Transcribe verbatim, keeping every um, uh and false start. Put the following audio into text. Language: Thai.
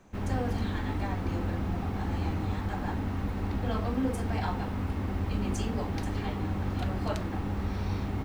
เจอสถานการณ์เดียวกันหมดอะไรอย่างเงี้ยแต่แบบเราก็ไม่รู้จะไปเอาแบบ energy บวกมาจากใครนะเพราะทุกคนแบบ